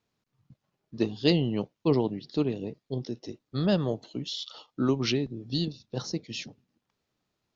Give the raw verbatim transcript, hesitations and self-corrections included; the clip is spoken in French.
Des réunions aujourd'hui tolérées ont été, même en Prusse, l'objet de vives persécutions.